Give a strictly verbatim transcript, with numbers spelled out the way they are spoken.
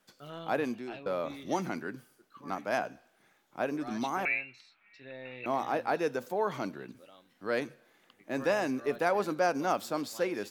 Um, I didn't do the one hundred. Not bad. I didn't do the mile. Today no, I, I did the four hundred, but, um, right? And then, if that wasn't bad enough, some sadist